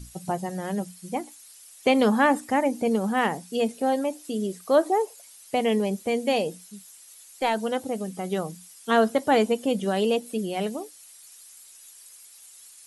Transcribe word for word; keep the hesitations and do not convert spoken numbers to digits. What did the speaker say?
No pasa nada, no, ya. Te enojas, Karen, te enojas. Y es que vos me exigís cosas, pero no entendés. Te hago una pregunta yo. ¿A vos te parece que yo ahí le exigí algo?